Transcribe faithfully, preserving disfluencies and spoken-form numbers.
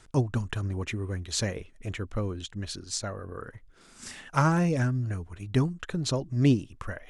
"Oh, don't tell me what you were going to say," interposed Missus Sowerberry. "I am nobody. Don't consult me, pray.